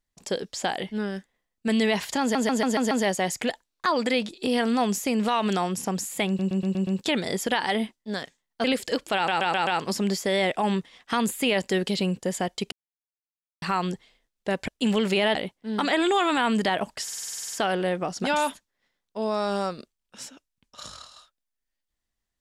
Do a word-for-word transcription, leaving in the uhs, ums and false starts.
typ så här. Nej. Men nu efterhand så jag, så jag skulle aldrig hela någonsin vara med någon som sänker mig sådär. Nej. Att lyfta upp varandra, och som du säger, om han ser att du kanske inte så här, tycker han börjar involvera dig. Mm. Ja, men Eleanor var med om det där också, eller vad som helst. Ja, och alltså,